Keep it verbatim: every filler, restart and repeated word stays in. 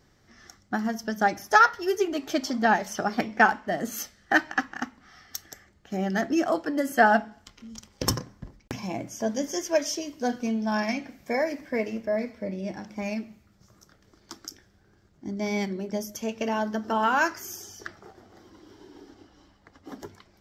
My husband's like, stop using the kitchen knife. So I got this. Okay, and let me open this up. Okay, so this is what she's looking like. Very pretty, very pretty, okay. And then we just take it out of the box.